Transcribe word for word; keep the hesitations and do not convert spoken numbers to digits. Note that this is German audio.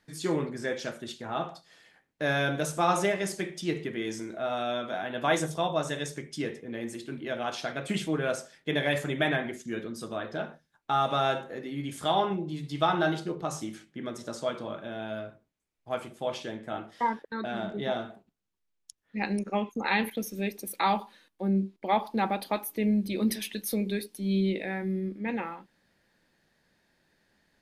Position gesellschaftlich gehabt. Ähm, das war sehr respektiert gewesen. Äh, eine weise Frau war sehr respektiert in der Hinsicht und ihr Ratschlag. Natürlich wurde das generell von den Männern geführt und so weiter. Aber die, die Frauen, die, die waren da nicht nur passiv, wie man sich das heute äh, häufig vorstellen kann. Ja, genau. Äh, ja. Wir hatten großen Einfluss, so sehe ich das auch, und brauchten aber trotzdem die Unterstützung durch die ähm, Männer.